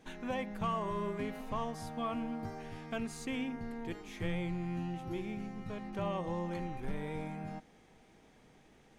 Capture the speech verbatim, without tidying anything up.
They call thee false one, and seek to change me, but all in vain.